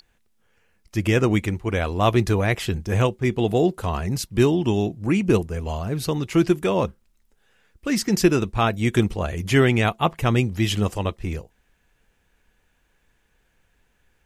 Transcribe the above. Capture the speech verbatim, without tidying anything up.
Together we can put our love into action to help people of all kinds build or rebuild their lives on the truth of God. Please consider the part you can play during our upcoming Visionathon appeal.